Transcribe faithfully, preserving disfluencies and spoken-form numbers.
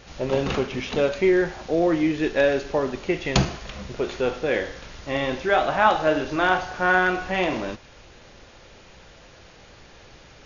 and then put your stuff here, or use it as part of the kitchen and put stuff there. And throughout the house it has this nice pine paneling.